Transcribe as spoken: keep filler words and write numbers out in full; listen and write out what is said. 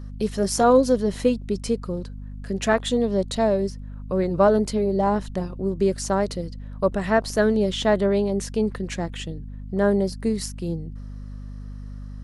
If the soles of the feet be tickled, contraction of the toes or involuntary laughter will be excited, or perhaps only a shuddering and skin contraction, known as goose skin.